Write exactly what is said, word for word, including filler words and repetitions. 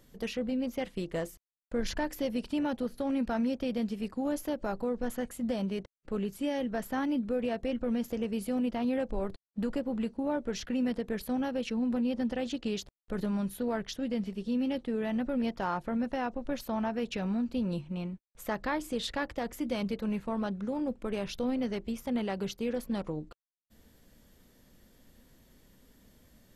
të shërbimit Serfikës. Për shkak se viktimat udhtonin pa mjete identifikuese pa kohë pas aksidentit, policia e Elbasanit bëri apel përmes televizionit a një report, duke publikuar përshkrimet e personave që humbën jetën tragjikisht, për të mundësuar kështu identifikimin e tyre nëpërmjet të afërmeve apo personave që mund t'i njihnin. Sa kaq si shkak të aksidentit, uniformat blu nuk përjashtojnë edhe pistën e lagështirës në rrugë.